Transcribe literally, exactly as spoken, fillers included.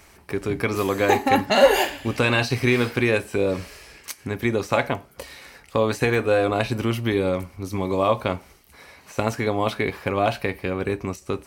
ker to je kar zalogaj, ker v toj naši hribe prijeti ne pride vsaka. Pa veselje, da je v naši družbi zmagovalka sanskega moškega Hrvaške, ki je verjetnost tudi